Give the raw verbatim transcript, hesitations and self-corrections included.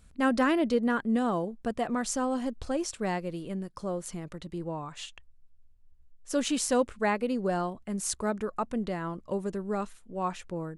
Now Dinah did not know but that Marcella had placed Raggedy in the clothes hamper to be washed. So she soaped Raggedy well and scrubbed her up and down over the rough washboard.